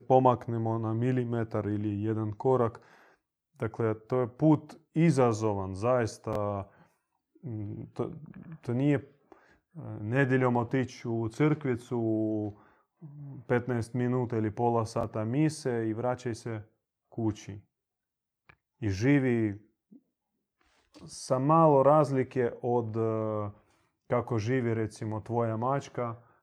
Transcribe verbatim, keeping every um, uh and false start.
pomaknemo na milimetar ili jedan korak. Dakle, to je put izazovan, zaista. To, to nije nedjeljom otići u crkvicu petnaest minuta ili pola sata mise i vraćaj se kući. I živi sa malo razlike od kako živi recimo tvoja mačka